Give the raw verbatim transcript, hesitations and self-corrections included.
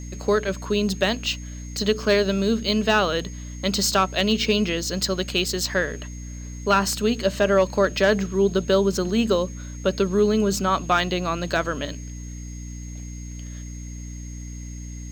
the Court of Queen's Bench to declare the move invalid and to stop any changes until the case is heard. Last week, a federal court judge ruled the bill was illegal, but the ruling was not binding on the government.